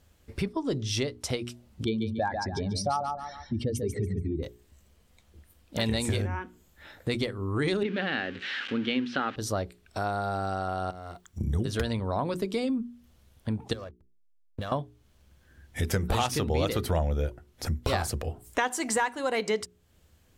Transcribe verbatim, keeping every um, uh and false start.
People legit take games back to GameStop because they couldn't beat it. And then get, they get really mad when GameStop is like, uh, nope. Is there anything wrong with the game? And they're like, no. It's impossible. That's it. What's wrong with it. It's impossible. Yeah. That's exactly what I did.